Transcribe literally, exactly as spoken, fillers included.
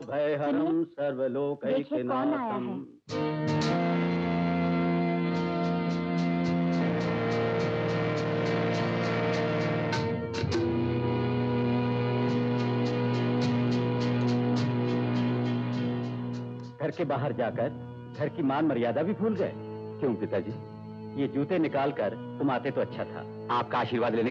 भयहरं सर्वलोकैकनाथं। घर के बाहर जाकर घर की मान मर्यादा भी भूल गए? क्यों पिताजी? ये जूते निकालकर तुम आते तो अच्छा था। आपका आशीर्वाद लेने